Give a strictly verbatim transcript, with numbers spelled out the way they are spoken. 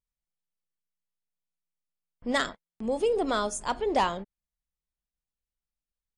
Now, moving the mouse up and down,